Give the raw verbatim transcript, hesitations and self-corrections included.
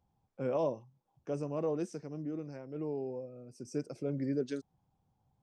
اه آه، كذا مره، ولسه كمان بيقولوا ان هيعملوا آه، سلسله افلام جديده لجيمس.